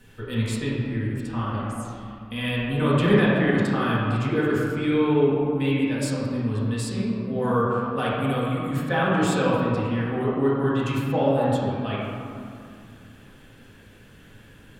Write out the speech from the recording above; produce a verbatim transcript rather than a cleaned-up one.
for an extended period of time. Yes. And, you know, during that period of time, did you ever feel maybe that something was missing? Or, like, you know, you, you found yourself into here, or, or, or did you fall into it? Like,